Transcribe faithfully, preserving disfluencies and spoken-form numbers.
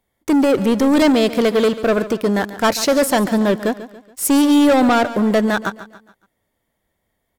ത്തിന്റെ വിദൂര മേഖലകളിൽ പ്രവർത്തിക്കുന്ന കർഷക സംഘങ്ങൾക്ക് സിഇഒമാർ ഉണ്ടെന്ന